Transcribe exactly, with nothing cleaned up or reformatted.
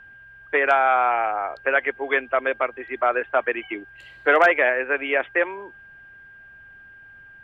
per a, per a que puguen també participar d'aquest aperitiu. Però vaja, és a dir, estem